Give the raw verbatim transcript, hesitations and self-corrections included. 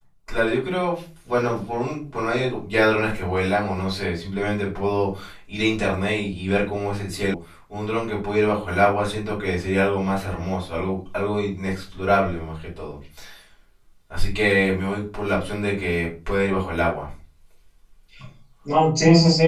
Claro, yo creo, bueno, por un, por no hay ya drones que vuelan o no sé, simplemente puedo ir a internet y, y ver cómo es el cielo. Un dron que puede ir bajo el agua, siento que sería algo más hermoso, algo, algo inexplorable más que todo. Así que me voy por la opción de que pueda ir bajo el agua. No, sí, sí, sí.